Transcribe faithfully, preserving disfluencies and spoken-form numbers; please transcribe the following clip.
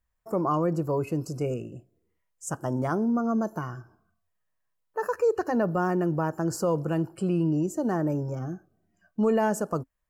From our devotion today, sa kanyang mga mata. Nakakita ka na ba ng batang sobrang clingy sa nanay niya? Mula sa pag